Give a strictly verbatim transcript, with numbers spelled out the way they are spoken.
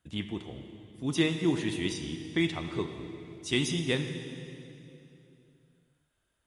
地不同，苻坚幼时学习非常刻苦，潜心研